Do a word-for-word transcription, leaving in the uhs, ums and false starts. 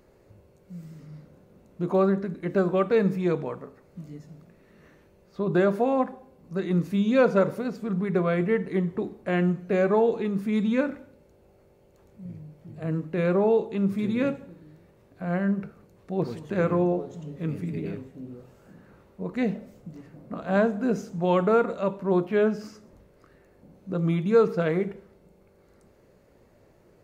because it, it has got an inferior border. Yes, so therefore, the inferior surface will be divided into antero-inferior, mm-hmm. antero-inferior and postero-inferior. Okay? Now, as this border approaches the medial side,